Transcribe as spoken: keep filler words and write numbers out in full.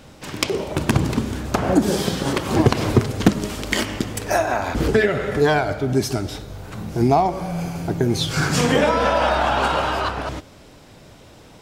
Here. Yeah, to distance. And now I can.